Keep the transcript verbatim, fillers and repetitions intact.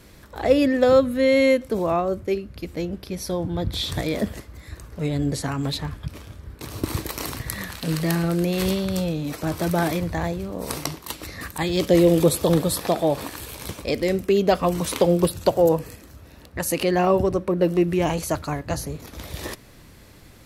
I love it. Wow, thank you. Thank you so much. Ayan. O yan, nasama siya. Ang dami. Patabain tayo. Ay, ito yung gustong gusto ko. Ito yung pinaka gustong gusto ko. Kasi kailangan ko ito pag nagbibiyahe sa car kasi